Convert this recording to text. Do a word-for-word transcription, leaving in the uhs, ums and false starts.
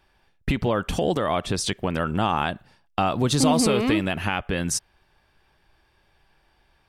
people are told they're autistic when they're not, uh, which is also mm-hmm. a thing that happens.